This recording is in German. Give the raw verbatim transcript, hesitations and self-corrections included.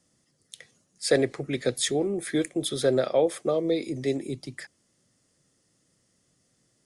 Seine Publikationen führten zu seiner Aufnahme in den Ethikrat.